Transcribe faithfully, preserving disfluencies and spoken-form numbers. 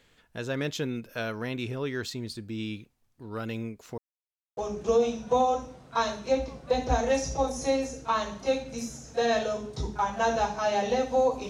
As I mentioned, uh, Randy Hillier seems to be running for on drawing board and get better responses and take this dialogue to another higher level.